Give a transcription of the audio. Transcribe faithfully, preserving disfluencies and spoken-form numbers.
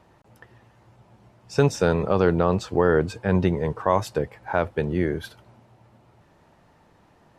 Since then, other nonce words ending in "-crostic" have been used.